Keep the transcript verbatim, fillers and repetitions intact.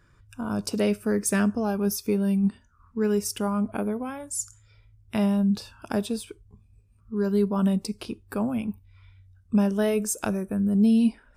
Uh, today, for example, I was feeling really strong otherwise, and I just really wanted to keep going. My legs, other than the knee,